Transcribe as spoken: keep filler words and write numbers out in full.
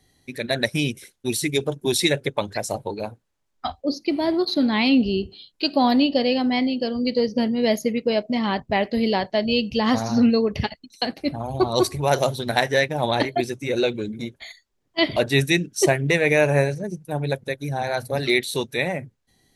ये करना नहीं, कुर्सी के ऊपर कुर्सी रख के पंखा साफ होगा। अ, उसके बाद वो सुनाएंगी कि कौन ही करेगा, मैं नहीं करूंगी तो इस घर में वैसे भी कोई अपने हाथ पैर तो हिलाता नहीं, एक गिलास तो तुम हाँ। लोग उठा नहीं पाते हाँ, हो। उसके बाद और सुनाया जाएगा, हमारी बेइज्जती अलग होगी। और जिस दिन संडे वगैरह रहे ना, जितना हमें लगता है कि हाँ आज थोड़ा लेट सोते हैं,